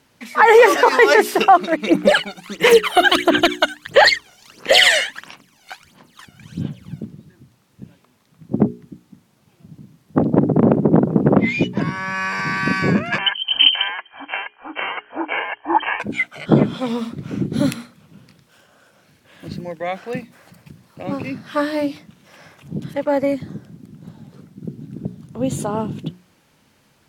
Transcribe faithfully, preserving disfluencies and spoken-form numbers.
I just tell you sorry. Want some more broccoli? Donkey? Oh, hi. Hi, buddy. Are we soft?